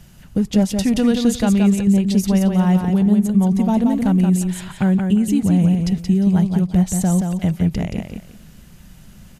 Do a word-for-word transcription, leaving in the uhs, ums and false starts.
With just two delicious gummies, Nature's Way Alive Women's Multivitamin Gummies are an easy way to feel like your best self every day.